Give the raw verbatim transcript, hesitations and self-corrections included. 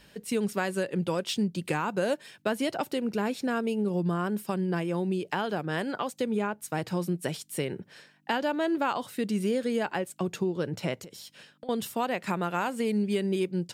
beziehungsweise im Deutschen Die Gabe, basiert auf dem gleichnamigen Roman von Naomi Alderman aus dem Jahr zweitausendsechzehn. Alderman war auch für die Serie als Autorin tätig. Und vor der Kamera sehen wir neben